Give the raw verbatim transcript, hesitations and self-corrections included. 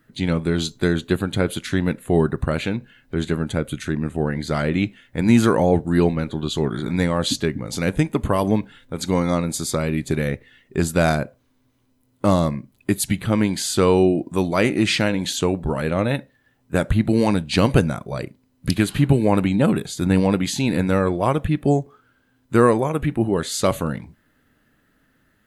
You know, there's there's different types of treatment for depression. There's different types of treatment for anxiety. And these are all real mental disorders, and they are stigmas. And I think the problem that's going on in society today is that um it's becoming so, the light is shining so bright on it that people want to jump in that light because people want to be noticed and they want to be seen. And there are a lot of people, there are a lot of people who are suffering